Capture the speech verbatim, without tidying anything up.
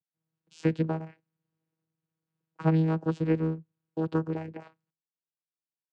咳払い。髪がこすれる音ぐらいだ。